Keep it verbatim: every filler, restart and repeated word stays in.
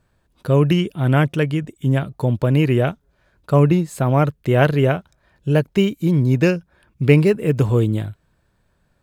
ᱠᱟᱹᱣᱰᱤ ᱟᱱᱟᱴ ᱞᱟᱹᱜᱤᱫ ᱤᱧᱟᱹᱜ ᱠᱳᱢᱯᱟᱱᱤ ᱨᱮᱭᱟᱜ ᱠᱟᱹᱣᱰᱤ ᱥᱟᱣᱟᱨ ᱛᱮᱭᱟᱨ ᱨᱮᱭᱟᱜ ᱞᱟᱹᱠᱛᱤ ᱤᱧ ᱧᱤᱫᱟᱹ ᱵᱮᱸᱜᱮᱫ ᱮ ᱫᱚᱦᱚᱧᱟ ᱾